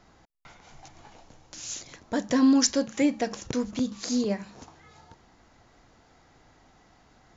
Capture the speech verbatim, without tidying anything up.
потому что ты так в тупике